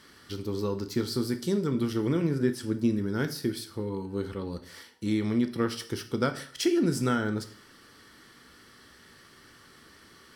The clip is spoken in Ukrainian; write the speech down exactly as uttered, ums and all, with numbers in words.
Legend of Zelda Tears of the Kingdom, дуже, вони, мені здається, в одній номінації всього виграли. І мені трошечки шкода. Хоча я не знаю, наскільки